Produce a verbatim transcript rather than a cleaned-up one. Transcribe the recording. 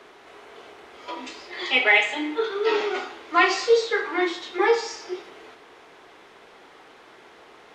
Hey, Bryson. My sister, my, my